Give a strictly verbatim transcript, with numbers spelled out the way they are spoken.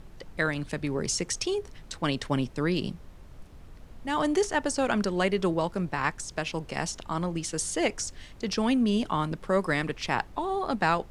airing February sixteenth, twenty twenty-three. Now, in this episode, I'm delighted to welcome back special guest Annalisa Six to join me on the program to chat all about